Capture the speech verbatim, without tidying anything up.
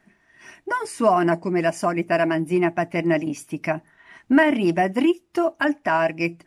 Non suona come la solita ramanzina paternalistica, ma arriva dritto al target